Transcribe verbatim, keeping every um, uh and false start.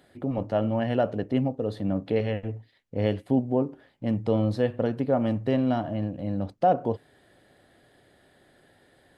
como tal no es el atletismo, pero sino que es el, es el fútbol. Entonces prácticamente en la, en, en los tacos